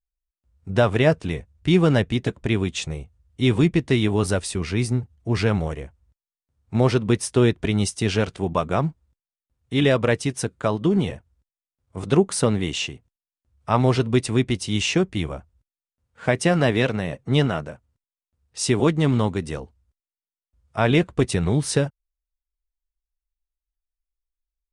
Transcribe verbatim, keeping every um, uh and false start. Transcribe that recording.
Да вряд ли, пиво напиток привычный, и выпито его за всю жизнь уже море. Может быть, стоит принести жертву богам? Или обратиться к колдунье? Вдруг сон вещий? А может быть, выпить еще пиво? Хотя, наверное, не надо. Сегодня много дел. Олег потянулся,